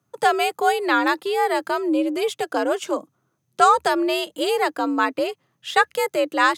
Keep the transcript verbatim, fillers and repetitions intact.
તમે કોઈ નાણાકીય રકમ નિર્દિષ્ટ કરો છો, તો તમને એ રકમ માટે શક્ય તેટલા